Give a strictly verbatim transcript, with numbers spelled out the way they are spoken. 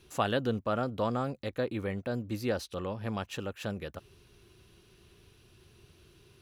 फाल्यां दनपारां दोनांक एका इव्हँटांत बिझी आसतलों हें मातशें लक्षांत घेता